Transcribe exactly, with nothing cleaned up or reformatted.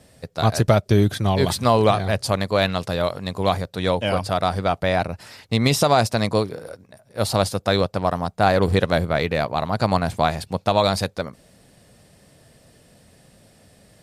Että, matsi päättyy yksi nolla. yksi nolla, että se on niin kuin ennalta jo niin kuin lahjottu joukku, että saadaan hyvää P R. Niin missä vaiheessa, niin kuin, jossain vaiheessa tajuatte varmaan, että tämä ei ollut hirveän hyvä idea varmaan aika monessa vaiheessa, mutta tavallaan se, että